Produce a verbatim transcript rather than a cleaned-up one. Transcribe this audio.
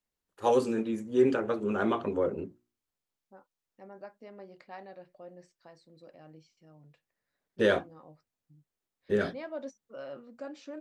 Tausenden, die jeden Tag was mit einem machen wollten. Ja. Ja, man sagt ja immer, je kleiner der Freundeskreis, umso ehrlicher und Ja, ja auch. Ja. Nee, aber das äh, ganz schön